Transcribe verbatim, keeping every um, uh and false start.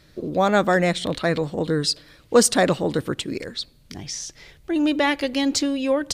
One of our national title holders was title holder for two years. Nice. Bring me back again to your